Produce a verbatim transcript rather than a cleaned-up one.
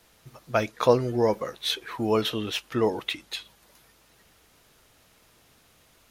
by Colm Roberts, who also explored it.